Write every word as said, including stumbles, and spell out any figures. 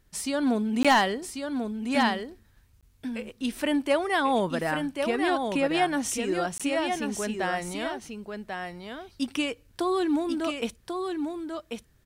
mundial, mundial mm. eh, y frente a una obra, a que, una había, obra que había nacido hacía cincuenta años y que todo el mundo, y que es todo el mundo es